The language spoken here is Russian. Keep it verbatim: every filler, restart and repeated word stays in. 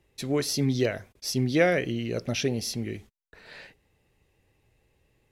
всего семья. Семья и отношения с семьей.